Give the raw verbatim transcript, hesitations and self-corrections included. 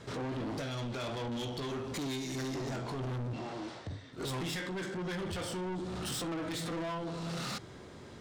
Tam dával motorky, jako... Spíš jakoby v průběhu času, co jsem registroval,